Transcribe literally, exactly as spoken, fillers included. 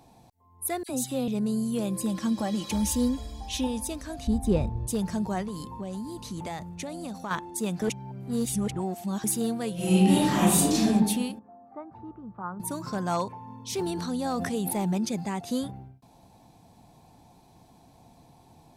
三本县人民医院健康管理中心是健康体检、健康管理为一体的专业化健康医疗服务中心，位于滨海新城区三期病房综合楼，市民朋友可以在门诊大厅